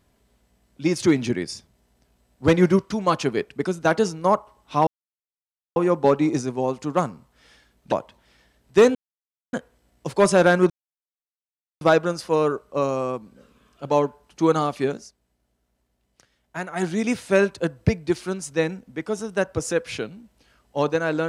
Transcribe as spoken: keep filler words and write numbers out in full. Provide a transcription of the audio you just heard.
leads to injuries when you do too much of it, because that is not how your body is evolved to run. But then, of course, I ran with Vibrance for uh, about two and a half years. And I really felt a big difference then because of that perception, or then I learned